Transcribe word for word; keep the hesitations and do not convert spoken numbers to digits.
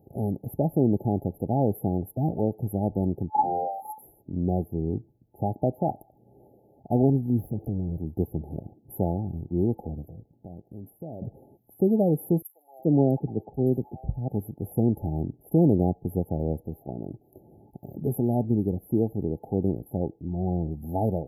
And especially in the context of our songs, that work has all been composed, measured, track by track. I wanted to do something a little different here, so I re-recorded it. But instead, figured out a system where I could record at the pedals at the same time, standing up as if I was performing. Uh, this allowed me to get a feel for the recording that felt more vital